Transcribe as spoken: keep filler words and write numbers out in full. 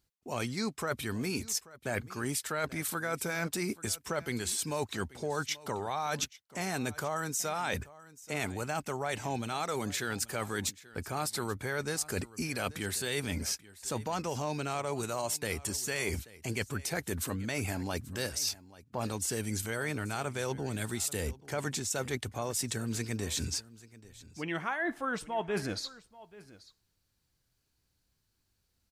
While you prep your meats, that grease trap you forgot to empty is prepping to smoke your porch, garage, and the car inside. And without the right home and auto insurance coverage, the cost to repair this could eat up your savings. So bundle home and auto with Allstate to save and get protected from mayhem like this. Bundled savings vary and are not available in every state. Coverage is subject to policy terms and conditions. When you're hiring for your small business,